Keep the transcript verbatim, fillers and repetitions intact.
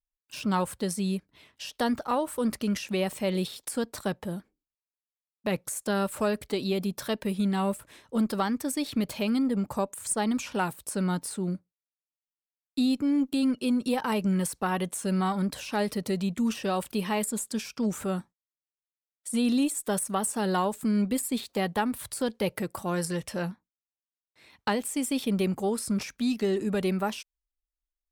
schnaufte sie, stand auf und ging schwerfällig zur Treppe. Baxter folgte ihr die Treppe hinauf und wandte sich mit hängendem Kopf seinem Schlafzimmer zu. Eden ging in ihr eigenes Badezimmer und schaltete die Dusche auf die heißeste Stufe. Sie ließ das Wasser laufen, bis sich der Dampf zur Decke kräuselte. Als sie sich in dem großen Spiegel über dem Wasch